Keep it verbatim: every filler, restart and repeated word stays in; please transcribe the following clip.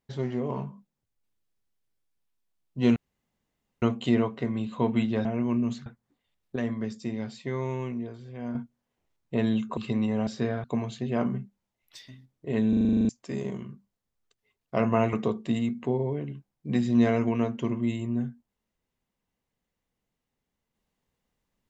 Eso yo, yo no quiero que mi hobby ya sea algo, no sea la investigación, ya sea el ingeniero, sea como se llame, Sí. el este, armar el prototipo, el diseñar alguna turbina.